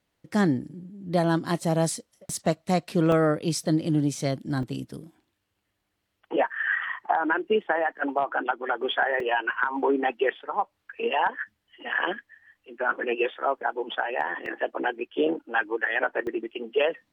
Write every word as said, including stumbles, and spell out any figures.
kan dalam acara Spectacular Eastern Indonesia nanti itu? Ya, uh, nanti saya akan bawakan lagu-lagu saya yang Amboina Jazz Rock, ya, ya. Itu Amboina Jazz Rock, album saya yang saya pernah bikin lagu daerah tapi dibikin jazz.